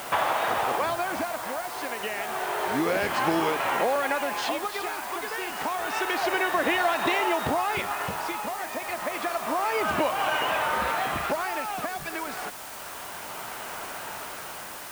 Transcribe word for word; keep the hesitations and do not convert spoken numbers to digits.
Well, there's that aggression again. You asked for it. Or another cheap oh, look shot. At this, look at this. Cara submission maneuver here on Daniel Bryan. See Cara taking a page out of Bryan's book. Bryan is tapping to his...